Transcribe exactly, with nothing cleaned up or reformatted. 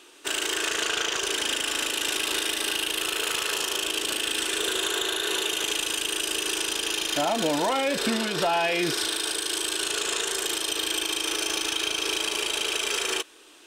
I'm going right through his eyes.